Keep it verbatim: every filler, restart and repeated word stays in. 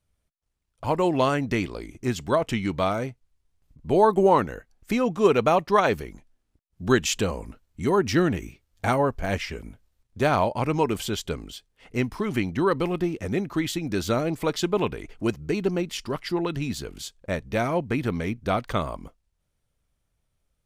AutoLine Daily is brought to you by BorgWarner. Feel good about driving. Bridgestone. Your journey, our passion. Dow Automotive Systems. Improving durability and increasing design flexibility with Betamate structural adhesives at dow betamate dot com.